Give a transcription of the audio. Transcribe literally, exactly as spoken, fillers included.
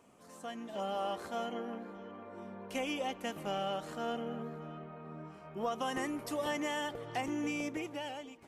آخر كي أتفاخر وظننت أنا أني بذلك